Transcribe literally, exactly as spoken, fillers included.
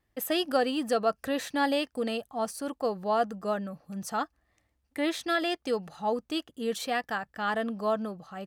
यसैगरी जब कृष्णले कुनै असुरको वध गर्नुहुन्छ, कृष्णले त्यो भौतिक ईर्ष्याका कारण गर्नुभएको